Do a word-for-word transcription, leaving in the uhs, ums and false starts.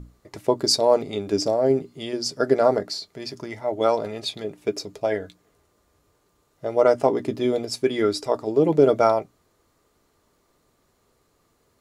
to focus on in design is ergonomics, basically how well an instrument fits a player. And what I thought we could do in this video is talk a little bit about